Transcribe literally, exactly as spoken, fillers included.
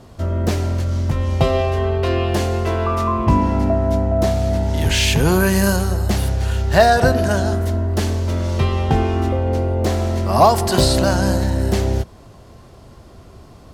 You're sure you've had enough of this life?